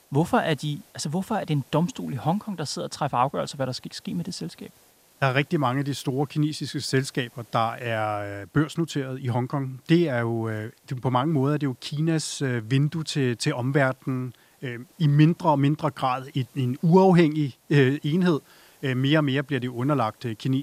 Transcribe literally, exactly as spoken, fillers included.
Hvorfor er, de, altså hvorfor er det en domstol i Hongkong, der sidder og træffer afgørelser, hvad der skal ske med det selskab? Der er rigtig mange af de store kinesiske selskaber, der er børsnoteret i Hongkong. Det er jo det, på mange måder det er jo Kinas vindue til, til omverdenen, i mindre og mindre grad en uafhængig enhed. Mere og mere bliver det underlagt